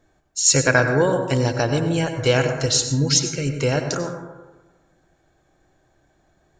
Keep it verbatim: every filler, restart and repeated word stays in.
Se graduó en la Academia de Artes Música y Teatro.